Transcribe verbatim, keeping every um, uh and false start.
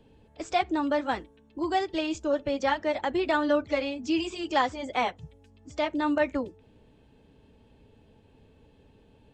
Step number one, Google play store पे जाकर अभी डाउनलोड करें GDC classes app. Step number two,